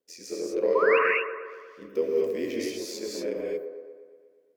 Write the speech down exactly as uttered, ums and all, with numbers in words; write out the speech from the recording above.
precisa da droga. Então veja se você não é